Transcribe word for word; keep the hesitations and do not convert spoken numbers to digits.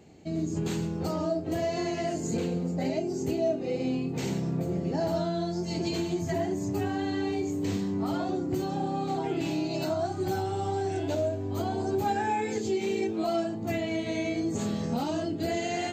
All blessings, thanksgiving belongs to Jesus Christ. All glory, all honor, all worship, all praise, all blessings.